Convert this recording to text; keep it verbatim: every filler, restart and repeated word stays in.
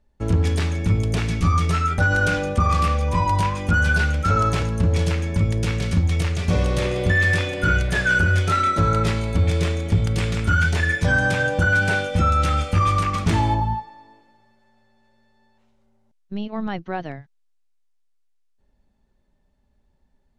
Me or my brother?